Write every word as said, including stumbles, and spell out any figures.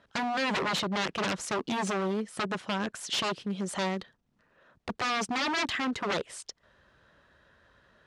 "I knew that we should not get off so easily," said the Fox, shaking his head. But there was no more time to waste.